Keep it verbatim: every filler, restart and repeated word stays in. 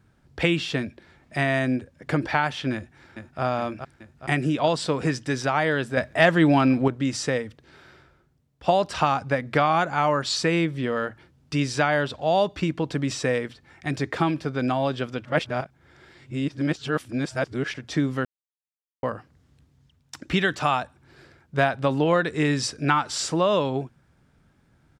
patient and compassionate. Um, and he also, his desire is that everyone would be saved. Paul taught that God, our Savior, desires all people to be saved and to come to the knowledge of the two verse four. Peter taught that the Lord is not slow